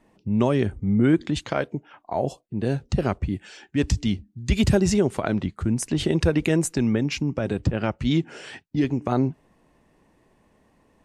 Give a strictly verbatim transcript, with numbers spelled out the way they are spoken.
neue Möglichkeiten, auch in der Therapie. Wird die Digitalisierung, vor allem die künstliche Intelligenz, den Menschen bei der Therapie irgendwann